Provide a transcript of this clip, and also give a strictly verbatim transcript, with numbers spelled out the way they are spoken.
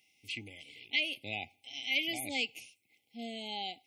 of humanity. I, yeah. I just, right. like, uh,